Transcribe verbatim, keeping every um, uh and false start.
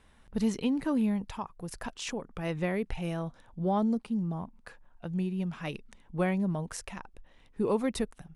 But his incoherent talk was cut short by a very pale, wan-looking monk of medium height, wearing a monk's cap, who overtook them